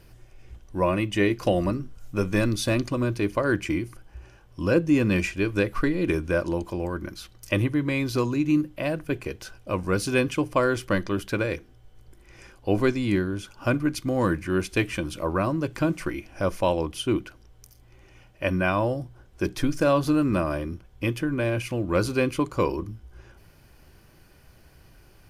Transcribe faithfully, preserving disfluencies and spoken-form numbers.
Ronnie J. Coleman, the then San Clemente fire chief, led the initiative that created that local ordinance, and he remains a leading advocate of residential fire sprinklers today. Over the years, hundreds more jurisdictions around the country have followed suit. And now, the two thousand nine International Residential Code,